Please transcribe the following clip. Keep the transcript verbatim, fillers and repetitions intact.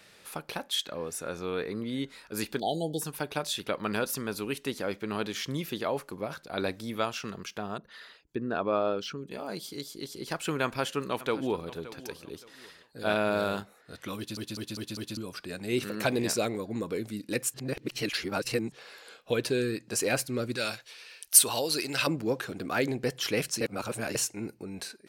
verklatscht aus. Also irgendwie, also ich bin auch noch ein bisschen verklatscht. Ich glaube, man hört es nicht mehr so richtig, aber ich bin heute schniefig aufgewacht. Allergie war schon am Start. Bin aber schon, ja, ich, ich, ich, ich habe schon wieder ein paar Stunden auf der Uhr heute tatsächlich. Ja, äh, ja. Das glaube ich, das ich, ich, ich, ich, ich aufstehen. Nee, ich kann dir ja nicht sagen, warum, aber irgendwie letzten heute das erste Mal wieder zu Hause in Hamburg und im eigenen Bett schläft sie, mache für Essen und